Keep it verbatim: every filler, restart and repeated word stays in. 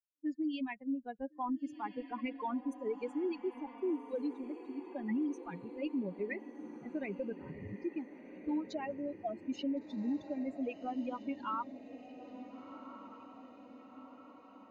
तो इसमें ये मैटर नहीं करता कौन किस पार्टी का है, कौन किस तरीके से है, लेकिन सबको इक्वली जो है ट्रीट करना ही इस पार्टी का एक मोटिव है, ऐसा राइटर बता रहे हैं, ठीक है। तो चाहे वो कॉन्स्टिट्यूशन में सल्यूट करने से लेकर या फिर आप